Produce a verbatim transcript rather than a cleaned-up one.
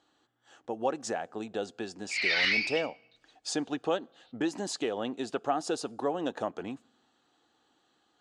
But what exactly does business scaling entail? Simply put, business scaling is the process of growing a company